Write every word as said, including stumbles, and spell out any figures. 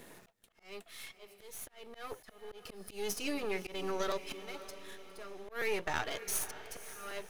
Okay? If this side note totally confused you and you're getting a little panicked, don't worry about it. Stick to how I've